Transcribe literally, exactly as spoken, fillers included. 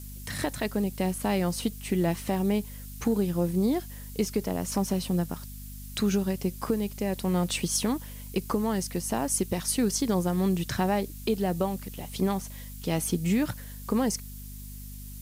très très connecté à ça et ensuite tu l'as fermé pour y revenir? Est-ce que tu as la sensation d'avoir toujours été connecté à ton intuition? Et comment est-ce que ça s'est perçu aussi dans un monde du travail et de la banque, de la finance qui est assez dur? Comment est-ce que